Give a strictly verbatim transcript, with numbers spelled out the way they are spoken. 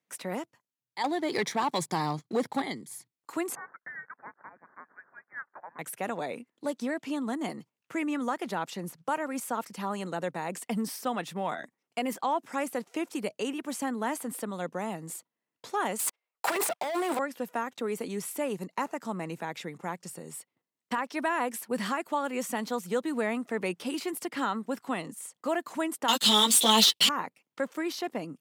trip? Elevate your travel style with Quince. Quince next getaway, like European linen, premium luggage options, buttery soft Italian leather bags, and so much more. And is all priced at fifty to eighty percent less than similar brands. Plus, Quince only works with factories that use safe and ethical manufacturing practices. Pack your bags with high-quality essentials you'll be wearing for vacations to come with Quince. Go to quince dot com slash pack for free shipping